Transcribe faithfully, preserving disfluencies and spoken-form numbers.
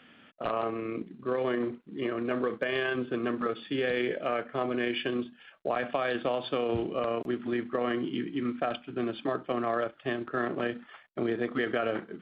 um, growing, you know, number of bands and number of C A uh, combinations. Wi-Fi is also, uh, we believe, growing e even faster than the smartphone R F T A M currently, and we think we have got a